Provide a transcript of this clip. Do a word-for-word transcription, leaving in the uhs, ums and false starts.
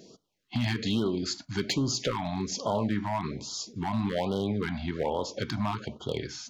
He had used the two stones only once, one morning when he was at the marketplace.